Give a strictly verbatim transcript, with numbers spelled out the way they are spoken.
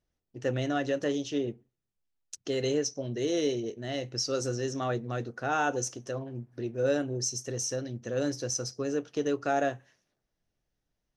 E também não adianta a gente querer responder, né? Pessoas às vezes mal, mal educadas, que estão brigando, se estressando em trânsito, essas coisas, porque daí o cara